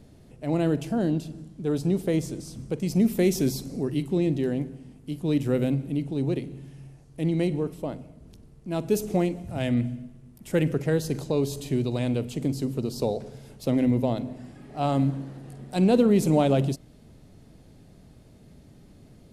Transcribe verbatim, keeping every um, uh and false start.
And when I returned, there was new faces. But these new faces were equally endearing, equally driven, and equally witty. And you made work fun. Now at this point, I'm treading precariously close to the land of chicken soup for the soul, so I'm going to move on. Um, another reason why I like you